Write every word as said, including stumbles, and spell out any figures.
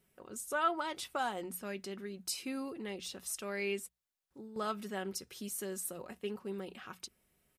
It was so much fun. So I did read two Night Shift stories. Loved them to pieces. So I think we might have to